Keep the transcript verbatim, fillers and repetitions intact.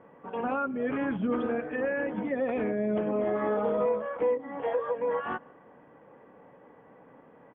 Μυρίζουνε Αιγαίο.